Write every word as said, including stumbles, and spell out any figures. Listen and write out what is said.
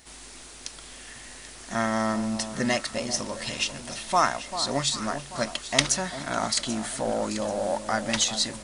And the next bit is the location of the file. So once you've done that, click enter, and it'll ask you for your administrative